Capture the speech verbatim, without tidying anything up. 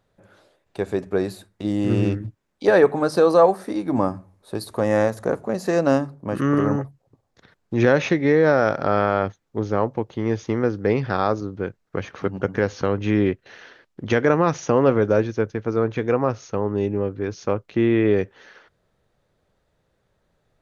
que é feito pra isso. E, Uhum. e aí eu comecei a usar o Figma. Não sei se tu conhece, deve conhecer, né? Mas de programa. Hum, já cheguei a, a usar um pouquinho assim, mas bem raso. Da- eu acho que foi para Uhum. criação de diagramação, na verdade. Eu tentei fazer uma diagramação nele uma vez, só que